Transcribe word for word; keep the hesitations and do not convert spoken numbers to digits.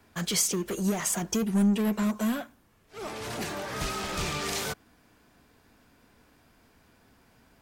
Majesty, but yes, I did wonder about that.